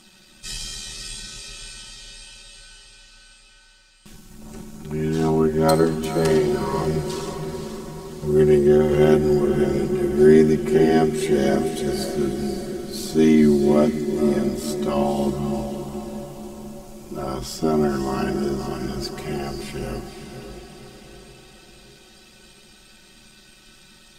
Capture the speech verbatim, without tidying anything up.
Now we got our chain on. We're going to go ahead and we're going to degree the camshaft just to see what the installed uh, center line is on this camshaft.